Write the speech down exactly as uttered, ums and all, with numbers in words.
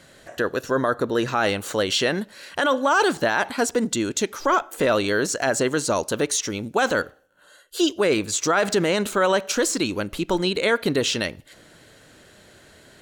with remarkably high inflation, and a lot of that has been due to crop failures as a result of extreme weather. Heat waves drive demand for electricity when people need air conditioning.